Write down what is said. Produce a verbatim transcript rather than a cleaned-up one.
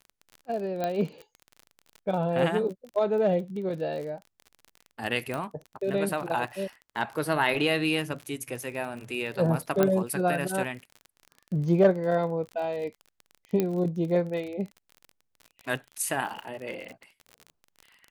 अरे भाई, कहाँ है हैं? तू? बहुत ज्यादा हेक्टिक हो जाएगा। अरे क्यों? अपने को रेस्टोरेंट सब आ, चलाने, आपको सब आइडिया भी है सब चीज कैसे क्या बनती है, तो मस्त अपन रेस्टोरेंट खोल सकते हैं चलाना रेस्टोरेंट। जिगर का काम होता है एक। वो जिगर नहीं है। अच्छा। अरे